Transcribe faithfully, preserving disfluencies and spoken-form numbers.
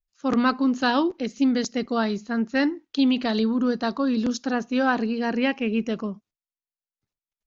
Formakuntza hau ezinbestekoa izan zen kimika liburuetako ilustrazio argigarriak egiteko.